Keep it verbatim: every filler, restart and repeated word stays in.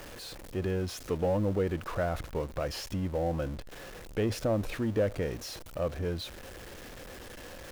It is the long-awaited craft book by Steve Almond, based on three decades of his